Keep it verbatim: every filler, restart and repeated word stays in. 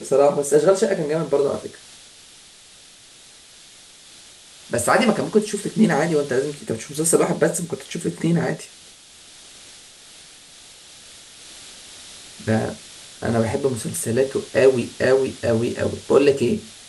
بصراحه بس اشغال شقه كان جامد برضه على فكره. بس عادي، ما كان ممكن تشوف اتنين عادي، وانت لازم انت بتشوف مسلسل واحد بس، ممكن تشوف اتنين عادي. ده انا بحب مسلسلاته قوي قوي قوي قوي. بقول لك ايه،